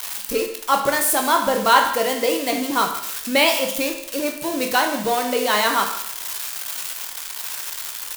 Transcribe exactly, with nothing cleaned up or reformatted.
ਆਪਣਾ ਸਮਾਂ ਬਰਬਾਦ ਕਰਨ ਲਈ ਨਹੀਂ ਹਾਂ। ਮੈਂ ਇੱਥੇ ਇਹ ਭੂਮਿਕਾ ਨਿਭਾਉਣ ਲਈ ਆਇਆ ਹਾਂ।